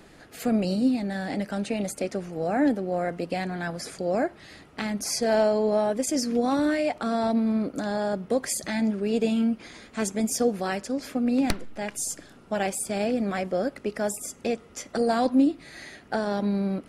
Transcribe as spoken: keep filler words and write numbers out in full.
For me, in a, in a country in a state of war, the war began when I was four, and so uh, this is why um, uh, books and reading has been so vital for me, and that's what I say in my book, because it allowed me um,